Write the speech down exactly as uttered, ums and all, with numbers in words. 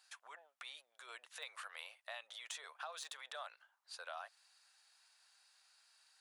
would be good thing for me, and you too. How is it to be done? Said I.